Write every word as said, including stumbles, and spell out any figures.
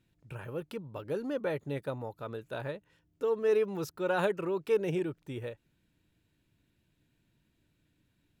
Driver के बगल में बैठने का मौका मिलता है तो मेरी मुस्कुराहट रोके नहीं रुकती है।